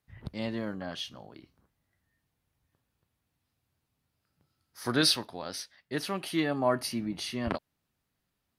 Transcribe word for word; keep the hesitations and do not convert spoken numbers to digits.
internationally. For this request, it's from K M R T V channel.